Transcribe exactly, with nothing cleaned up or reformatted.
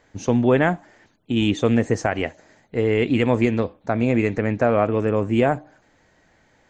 son buenas y son necesarias. Eh, iremos viendo también, evidentemente, a lo largo de los días